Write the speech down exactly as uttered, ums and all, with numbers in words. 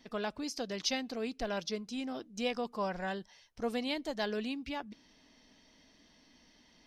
con l'acquisto del centro italo-argentino Diego Corral, proveniente dall'Olimpia